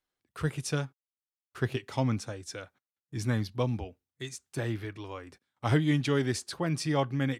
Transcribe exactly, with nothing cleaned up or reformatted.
cricketer, cricket commentator. His name's Bumble. It's David Lloyd. I hope you enjoy this twenty odd minute